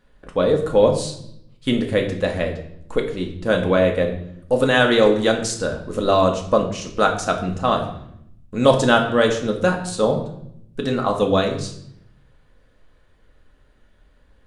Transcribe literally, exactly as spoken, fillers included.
Way, of course. He indicated the head, quickly turned away again, of an airy old youngster with a large bunch of black satin tie. Not in admiration of that sort, but in other ways.